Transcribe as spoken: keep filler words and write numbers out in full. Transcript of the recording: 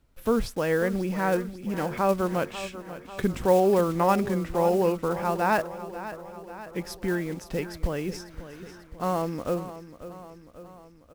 first layer, and we have, you know, however much control or non-control over how that experience takes place, um, of